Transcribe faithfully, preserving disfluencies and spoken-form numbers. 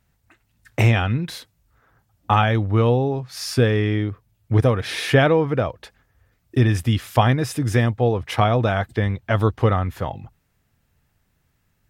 And I will say, without a shadow of a doubt, it is the finest example of child acting ever put on film.